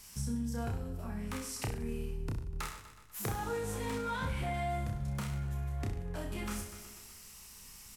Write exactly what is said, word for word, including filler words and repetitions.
Systems of our history. Flowers in my head, a gift.